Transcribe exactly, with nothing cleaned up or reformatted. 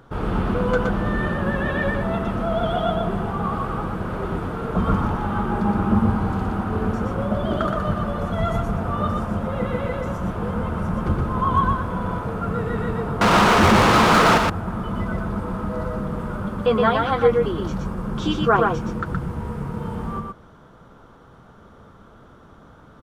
In nine hundred feet, keep right.